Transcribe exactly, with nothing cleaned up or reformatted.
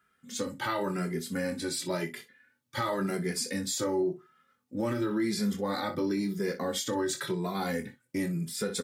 some power nuggets, man, just like power nuggets. And so one of the reasons why I believe that our stories collide in such a